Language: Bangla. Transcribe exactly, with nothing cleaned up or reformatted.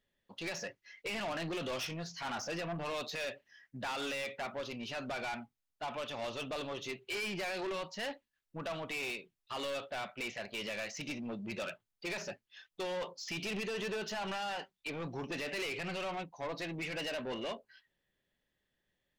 ঠিক আছে। এখানে অনেকগুলো দর্শনীয় স্থান আছে, যেমন ধরো হচ্ছে ডাল লেক, তারপর হচ্ছে নিশাত বাগান, তারপর হচ্ছে হযরতবাল মসজিদ। এই জায়গাগুলো হচ্ছে মোটামুটি ভালো একটা প্লেস আর কি এই জায়গায় সিটির ভিতরে। ঠিক আছে। তো সিটির ভিতরে যদি হচ্ছে আমরা এভাবে ঘুরতে যাই, তাহলে এখানে ধরো আমার খরচের বিষয়টা যারা বললো,